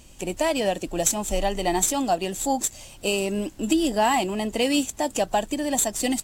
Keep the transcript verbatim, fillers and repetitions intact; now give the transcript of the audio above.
secretario de Articulación Federal de la Nación, Gabriel Fuchs, eh, diga en una entrevista que a partir de las acciones